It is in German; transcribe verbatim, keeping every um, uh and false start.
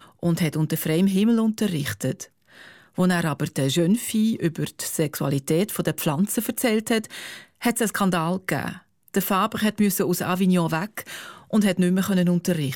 und hat unter freiem Himmel unterrichtet. Als er aber der Jeune Fille über die Sexualität der Pflanzen erzählt hat, hat es einen Skandal gegeben. Der Faber musste aus Avignon weg und konnte nicht mehr unterrichten.